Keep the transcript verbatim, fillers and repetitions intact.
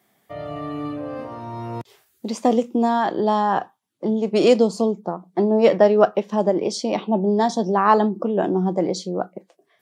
رسالتنا للي بإيده سلطة إنه يقدر يوقف هذا الإشي، إحنا بنناشد العالم كله إنه هذا الإشي يوقف.